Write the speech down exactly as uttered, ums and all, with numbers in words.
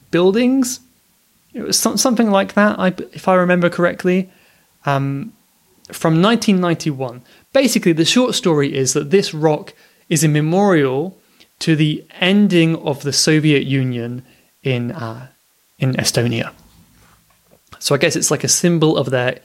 buildings. It was something like that, I, if I remember correctly, um, from nineteen ninety-one. Basically, the short story is that this rock is a memorial to the ending of the Soviet Union in uh, in Estonia. So I guess it's like a symbol of their